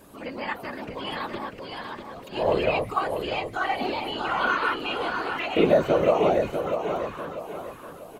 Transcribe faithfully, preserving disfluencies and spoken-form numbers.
Y le sobró, y le sobró.